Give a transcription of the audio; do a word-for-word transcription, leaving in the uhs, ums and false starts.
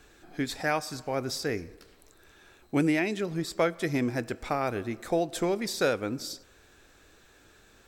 whose house is by the sea. When the angel who spoke to him had departed, he called two of his servants